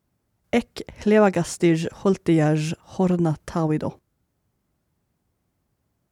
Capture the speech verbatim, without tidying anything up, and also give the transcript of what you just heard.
Ek hlevagastij holtijaj horna tawido.